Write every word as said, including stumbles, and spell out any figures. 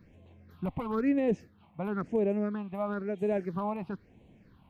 Los polvorines, balón afuera nuevamente, va a haber lateral que favorece